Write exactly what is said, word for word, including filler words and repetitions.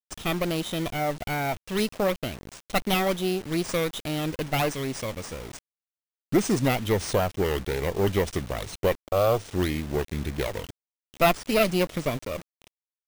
combination of uh, three core things: technology, research, and advisory services. This is not just software or data or just advice, but all three working together. That's the idea presented.